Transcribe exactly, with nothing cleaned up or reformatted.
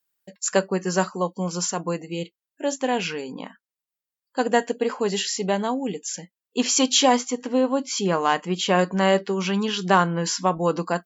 с какой ты захлопнул за собой дверь, раздражение. Когда ты приходишь в себя на улице, и все части твоего тела отвечают на эту уже нежданную свободу,